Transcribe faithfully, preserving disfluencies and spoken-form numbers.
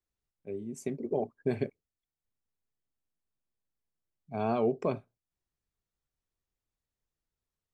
Aí sempre bom. Ah, opa.